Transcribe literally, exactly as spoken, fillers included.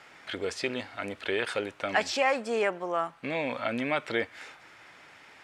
пригласили, они приехали там. А чья идея была? Ну, аниматоры